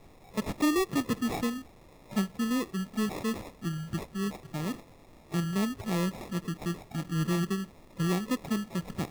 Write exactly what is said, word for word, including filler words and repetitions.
External competition continued increases in business tariffs and non-tariff strategies are eroding the longer-term prospects